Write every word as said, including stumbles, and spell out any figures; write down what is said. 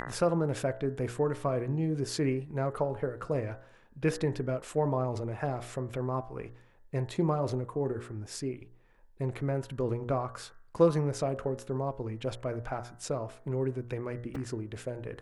The settlement effected, they fortified anew the city, now called Heraclea, distant about four miles and a half from Thermopylae, and two miles and a quarter from the sea, and commenced building docks, closing the side towards Thermopylae just by the pass itself, in order that they might be easily defended.